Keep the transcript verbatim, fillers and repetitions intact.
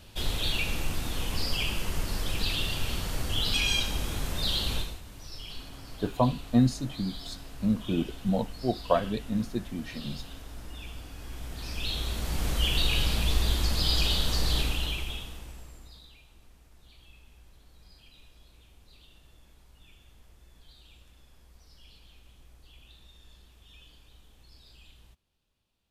Defunct institutes include multiple private institutions.